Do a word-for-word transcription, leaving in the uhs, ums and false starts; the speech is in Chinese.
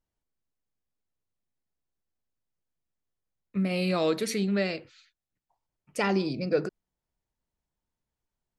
没有，就是因为家里那个哥